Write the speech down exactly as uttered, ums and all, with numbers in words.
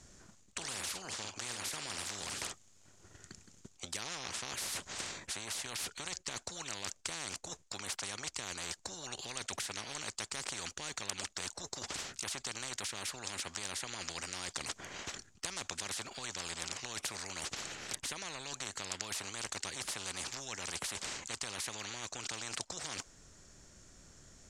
Tulee Solholm vielä samana vuonna. Jaahas. Siis jos yrittää kuunnella käen kukkumista ja mitään ei kuulu, oletuksena on, että käki on paikalla, mutta ei kuku, ja sitten neito saa sulhonsa vielä saman vuoden aikana. Tämäpä varsin oivallinen loitsuruno. Samalla logiikalla voisin merkata itselleni vuodariksi Etelä-Savon maakuntalintu Kuhan